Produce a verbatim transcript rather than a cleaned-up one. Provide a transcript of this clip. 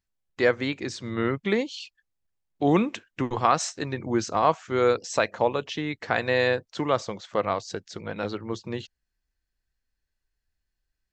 der Weg ist möglich und du hast in den U S A für Psychology keine Zulassungsvoraussetzungen. Also du musst nicht